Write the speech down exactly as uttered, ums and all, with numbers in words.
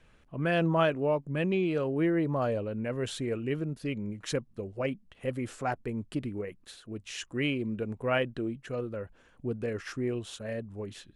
A man might walk many a weary mile and never see a living thing except the white, heavy flapping kittiwakes, which screamed and cried to each other with their shrill, sad voices.